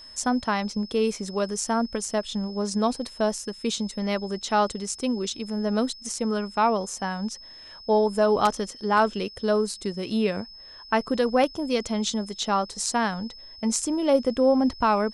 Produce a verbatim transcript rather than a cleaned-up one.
Sometimes, in cases where the sound perception was not at first sufficient to enable the child to distinguish even the most dissimilar vowel sounds, although uttered loudly close to the ear, I could awaken the attention of the child to sound and stimulate the dormant power